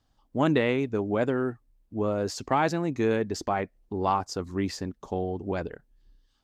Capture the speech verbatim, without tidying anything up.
One day, the weather was surprisingly good despite lots of recent cold weather.